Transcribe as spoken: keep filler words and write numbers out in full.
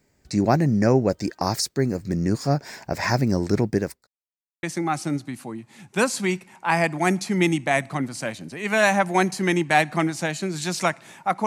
Do you want to know what the offspring of menucha, of having a little bit of confessing my sins before you? This week, I had one too many bad conversations. Ever have one too many bad conversations? It's just like, I call